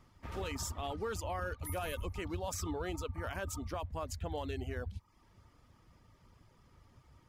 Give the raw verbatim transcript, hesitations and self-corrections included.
place. Uh, where's our guy at? Okay, we lost some Marines up here. I had some drop pods come on in here.